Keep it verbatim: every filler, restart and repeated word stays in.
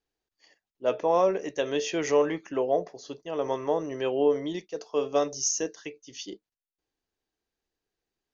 La parole est à Monsieur Jean-Luc Laurent, pour soutenir l'amendement numéro mille quatre-vingt-dix-sept rectifié.